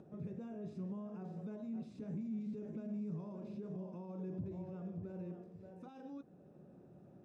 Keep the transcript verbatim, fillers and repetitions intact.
پدر شما اولین شهید بنی هاشم و آل پیغمبره. فرمود